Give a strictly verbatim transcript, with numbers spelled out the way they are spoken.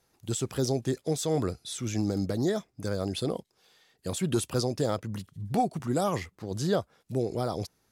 de se présenter ensemble sous une même bannière, derrière Nuit Sonore, et ensuite de se présenter à un public beaucoup plus large pour dire, bon, voilà, on